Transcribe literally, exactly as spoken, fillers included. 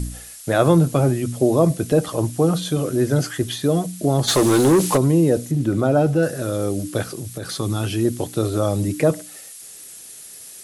Mais avant de parler du programme, peut-être un point sur les inscriptions. Où en sommes-nous? Combien y a-t-il de malades euh, ou, per ou personnes âgées, porteuses de handicap